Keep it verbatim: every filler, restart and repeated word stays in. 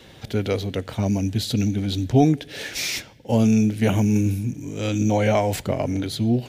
Also da kam man bis zu einem gewissen Punkt und wir haben äh, neue Aufgaben gesucht.